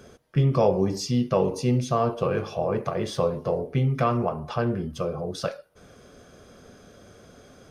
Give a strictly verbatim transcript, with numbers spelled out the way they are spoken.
邊個會知道尖沙咀海底隧道邊間雲吞麵最好食